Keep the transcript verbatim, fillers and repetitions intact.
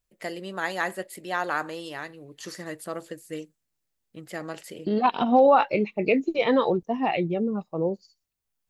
اتكلمي معاه، عايزة تسيبيه على العمية يعني وتشوفي هيتصرف ازاي. انتي عملتي ايه؟ لا، هو الحاجات دي انا قلتها ايامها خلاص.